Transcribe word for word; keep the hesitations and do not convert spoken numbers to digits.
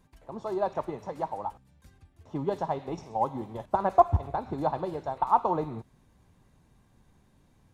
咁所以咧就變成七月一號啦。條約就係你情我願嘅，但係不平等條約係乜嘢？就係打到你唔